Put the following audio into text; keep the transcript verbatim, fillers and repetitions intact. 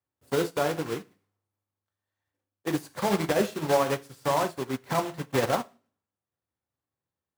first day of the week. It is congregation-wide exercise where we come together